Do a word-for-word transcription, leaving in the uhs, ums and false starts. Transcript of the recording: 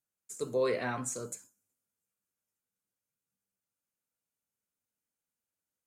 the boy answered.